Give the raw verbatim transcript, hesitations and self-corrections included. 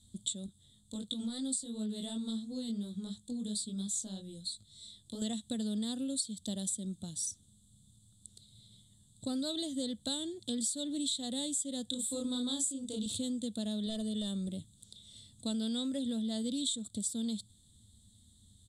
ocho. Por tu mano se volverán más buenos, más puros y más sabios. Podrás perdonarlos y estarás en paz. Cuando hables del pan, el sol brillará y será tu forma más inteligente para hablar del hambre. Cuando nombres los ladrillos que son